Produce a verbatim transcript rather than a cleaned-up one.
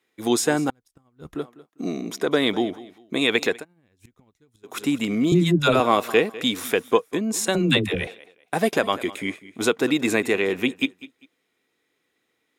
Vos scènes dans la petite enveloppe, là, hum, c'était bien beau. Mais avec le temps, vous a coûté des milliers de dollars en frais, puis vous ne faites pas une scène d'intérêt. Avec la Banque Q, vous obtenez des intérêts élevés et